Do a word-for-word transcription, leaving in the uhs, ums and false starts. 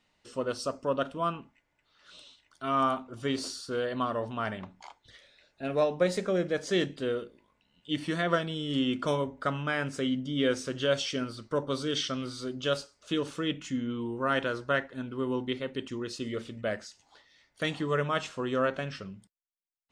for the subproduct one uh, this uh, amount of money. And well, basically that's it. Uh, if you have any co comments, ideas, suggestions, propositions, just feel free to write us back and we will be happy to receive your feedbacks. Thank you very much for your attention.